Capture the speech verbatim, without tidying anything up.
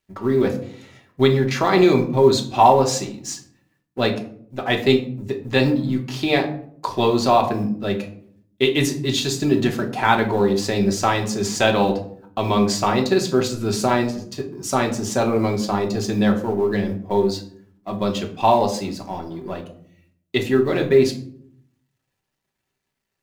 agree with. When you're trying to impose policies, like I think th- then you can't close off and like it, it's it's just in a different category of saying the science is settled among scientists versus the science t- science is settled among scientists and therefore we're going to impose a bunch of policies on you. Like if you're going to base